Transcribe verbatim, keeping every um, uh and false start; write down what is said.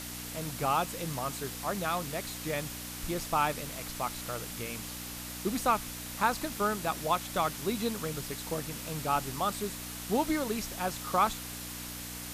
and Gods and Monsters are now next-gen P S five and Xbox Scarlet games. Ubisoft has confirmed that Watch Dogs Legion, Rainbow Six Quarantine, and Gods and Monsters will be released as cross